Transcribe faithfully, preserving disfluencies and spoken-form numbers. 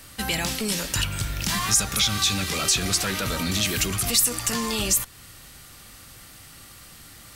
Wybierał i nie dotarł. Zapraszam cię na kolację do Starej Tawerny dziś wieczór. Wiesz co, to nie jest